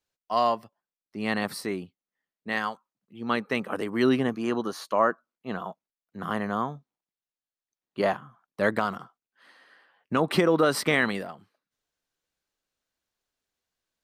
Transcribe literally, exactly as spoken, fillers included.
of the N F C. Now, you might think, are they really going to be able to start, you know, nine and oh? Yeah, they're gonna. No Kittle does scare me, though.